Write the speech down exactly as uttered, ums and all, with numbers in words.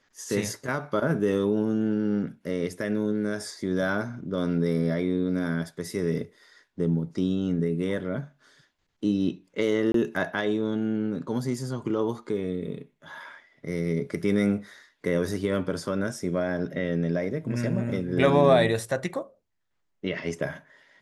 Se Sí, escapa de un... eh, está en una ciudad donde hay una especie de, de motín, de guerra. Y él, ha- hay un... ¿Cómo se dice esos globos que, eh, que tienen, que a veces llevan personas y van en el aire? ¿Cómo se llama? mm, globo El... aerostático. Y ahí está.